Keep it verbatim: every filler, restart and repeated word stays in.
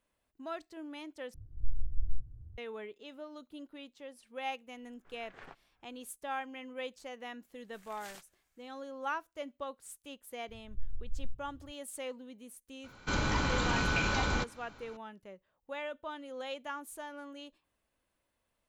More tormentors. They were evil-looking creatures, ragged and unkempt, and he stormed and raged at them through the bars. They only laughed and poked sticks at him, which he promptly assailed with his teeth, and realized that that was what they wanted. Whereupon he lay down sullenly